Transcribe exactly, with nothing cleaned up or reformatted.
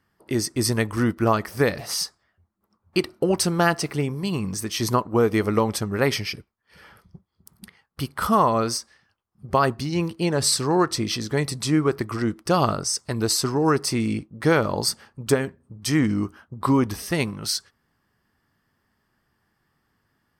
is, is in a group like this, it automatically means that she's not worthy of a long-term relationship. Because by being in a sorority, she's going to do what the group does, and the sorority girls don't do good things.